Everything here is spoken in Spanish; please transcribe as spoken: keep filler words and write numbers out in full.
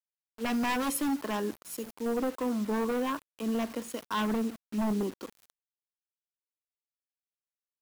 La nave central se cubre con bóveda en la que se abren lunetos.